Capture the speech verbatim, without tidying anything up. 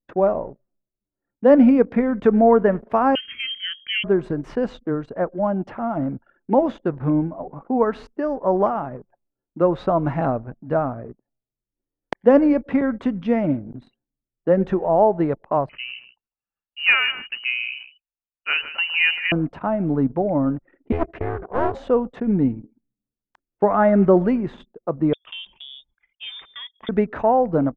twelve. Then he appeared to more than five brothers and sisters at one time, most of whom who are still alive, though some have died. Then he appeared to James, then to all the apostles. Untimely born, he appeared also to me. For I am the least of the apostles to be called an apostle,